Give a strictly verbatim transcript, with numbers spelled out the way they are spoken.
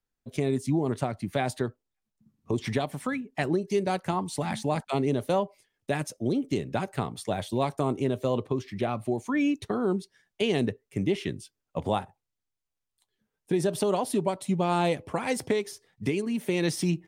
candidates you want to talk to faster. Post your job for free at linkedin.com slash locked on NFL. That's linkedin.com slash locked on NFL to post your job for free. Terms and conditions apply. Today's episode also brought to you by Prize Picks Daily Fantasy